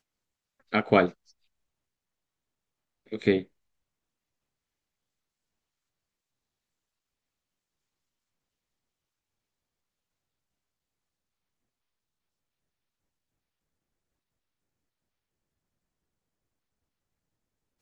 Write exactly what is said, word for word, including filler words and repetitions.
¿A cuál? Ok.